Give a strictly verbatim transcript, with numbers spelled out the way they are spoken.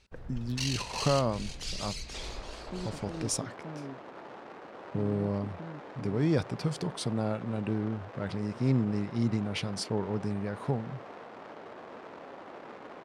Det är ju skönt att ha fått det sagt. Och det var ju jättetufft också när, när du verkligen gick in i, i dina känslor och din reaktion.